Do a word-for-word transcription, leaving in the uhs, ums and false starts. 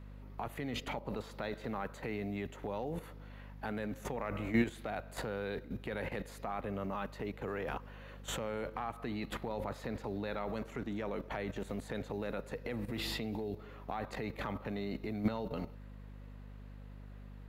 I finished top of the state in I T in year twelve, and then thought I'd use that to get a head start in an I T career. So after year twelve, I sent a letter, I went through the yellow pages and sent a letter to every single I T company in Melbourne.